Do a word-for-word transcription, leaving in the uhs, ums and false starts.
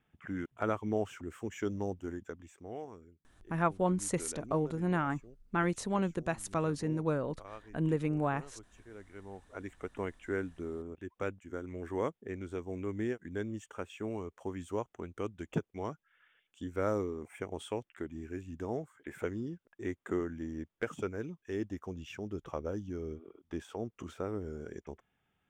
plus alarmant sur le fonctionnement de l'établissement. I have one sister older than I, married to one of the best fellows in the world and living west. À l'exploitant actuel de l'EHPAD du Val-Montjoie et nous avons nommé une administration provisoire pour une période de quatre mois qui va euh, faire en sorte que les résidents, les familles et que les personnels aient des conditions de travail euh, décentes. Tout ça euh, est en train